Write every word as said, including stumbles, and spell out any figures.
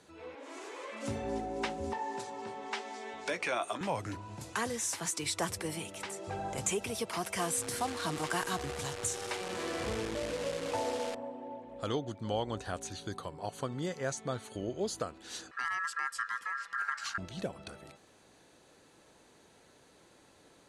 Bäcker am Morgen. Alles, was die Stadt bewegt. Der tägliche Podcast vom Hamburger Abendblatt. Hallo, guten Morgen und herzlich willkommen. Auch von mir erstmal frohe Ostern. Schon wieder unterwegs.